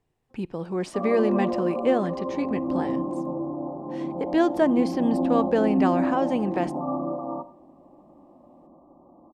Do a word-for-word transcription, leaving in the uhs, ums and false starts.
people who are severely mentally ill into treatment plans. It builds on Newsom's twelve billion dollars housing investment